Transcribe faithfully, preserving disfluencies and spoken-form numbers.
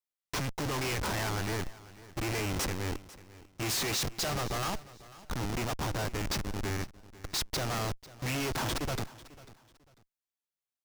불구덩이에 가야 하는 우리의 인생을 예수의 십자가가 그 우리가 받아야 될